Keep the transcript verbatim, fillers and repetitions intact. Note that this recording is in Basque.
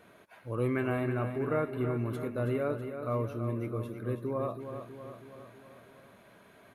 Oroimenaren lapurrak, hiru mosketariak, Kao Sumendiko sekretua...